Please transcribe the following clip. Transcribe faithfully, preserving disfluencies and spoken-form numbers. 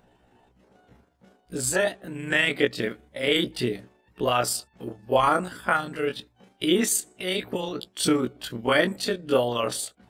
The negative eighty plus one hundred is equal to twenty dollars